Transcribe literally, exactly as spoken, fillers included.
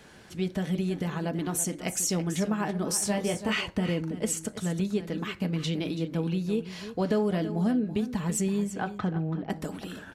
بتغريدة على منصة إكس يوم الجمعة أن أستراليا تحترم استقلالية المحكمة الجنائية الدولية ودورها المهم بتعزيز القانون الدولي.